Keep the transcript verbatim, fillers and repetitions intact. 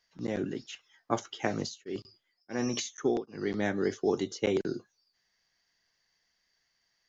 knowledge of chemistry and an extraordinary memory for detail.